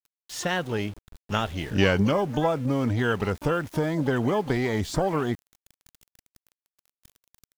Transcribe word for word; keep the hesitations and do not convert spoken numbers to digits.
Sadly, not here. Yeah, no blood moon here, but a third thing, there will be a solar eclipse.